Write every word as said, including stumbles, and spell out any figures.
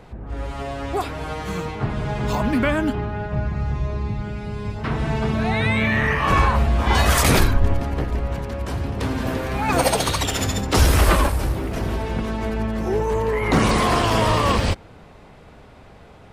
Omni-Man?